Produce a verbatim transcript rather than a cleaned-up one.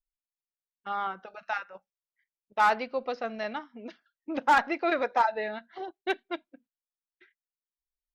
हाँ तो बता दो। दादी को पसंद है ना दादी को भी बता देना